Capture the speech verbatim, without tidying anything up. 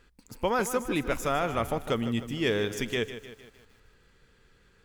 C'est pas mal ça pour les personnages, dans le fond, de Community. Euh, c'est que